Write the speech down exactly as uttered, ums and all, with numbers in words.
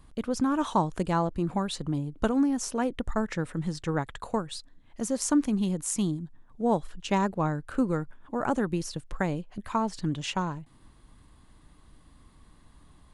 It was not a halt the galloping horse had made, but only a slight departure from his direct course, as if something he had seen, wolf, jaguar, cougar, or other beast of prey, had caused him to shy.